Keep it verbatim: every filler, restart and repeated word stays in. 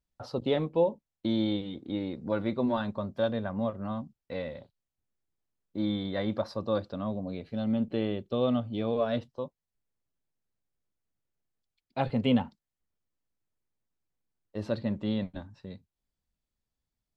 pasó tiempo y, y volví como a encontrar el amor, ¿no? Eh, y ahí pasó todo esto, ¿no? Como que finalmente todo nos llevó a esto. Argentina, es Argentina, sí.